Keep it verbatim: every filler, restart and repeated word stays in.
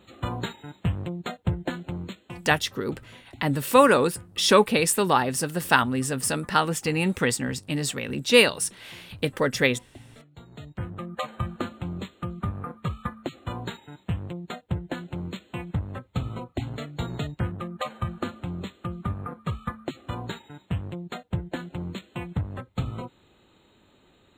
Dutch group, and the photos showcase the lives of the families of some Palestinian prisoners in Israeli jails. It portrays